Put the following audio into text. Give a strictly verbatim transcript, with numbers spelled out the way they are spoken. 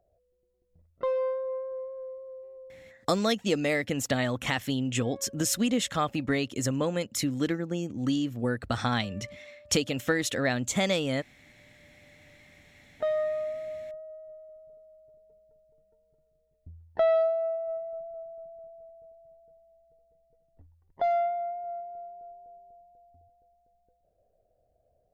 Unlike the American-style caffeine jolt, the Swedish coffee break is a moment to literally leave work behind. Taken first around ten a.m.,